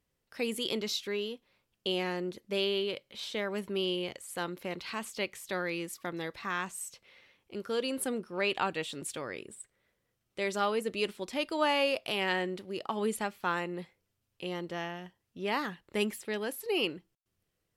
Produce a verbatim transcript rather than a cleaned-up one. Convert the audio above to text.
crazy industry, and they share with me some fantastic stories from their past, including some great audition stories. There's always a beautiful takeaway, and we always have fun. And uh, yeah, thanks for listening.